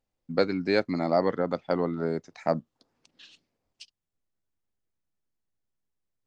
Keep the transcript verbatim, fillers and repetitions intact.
بدل ديت من العاب الرياضه الحلوه اللي تتحب.